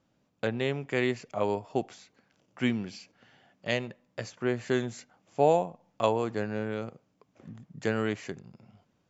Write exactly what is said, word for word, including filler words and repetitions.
a name carries our hopes, dreams, and aspirations for our generation.